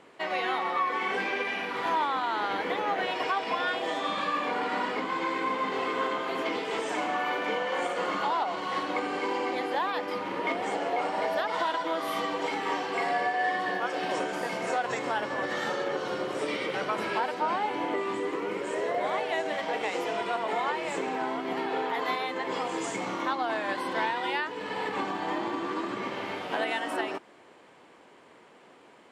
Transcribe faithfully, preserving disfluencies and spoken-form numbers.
There we are. Oh, now we're in Hawaii. Oh, is that? Is that platypus? Platypus. There's got to be platypus. Platypi? Hawaii over there. Okay, so we've got Hawaii over here. And then, hello, Australia. Are they going to say